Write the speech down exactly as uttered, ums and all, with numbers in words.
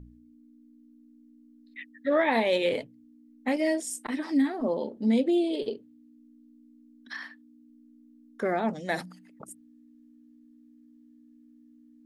Right. I guess I don't know. Maybe girl, I don't know.